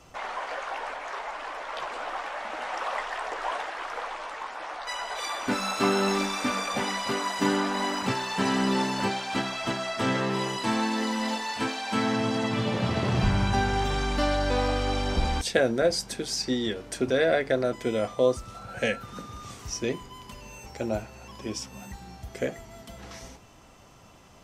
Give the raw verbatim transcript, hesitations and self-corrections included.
Nice to see you. Today I gonna do the whole hair. See? Gonna this one. Okay?